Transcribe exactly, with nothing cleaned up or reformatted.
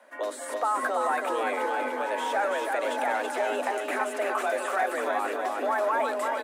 will sparkle like new, with a show and finish guarantee and casting clothes for everyone. Why wait?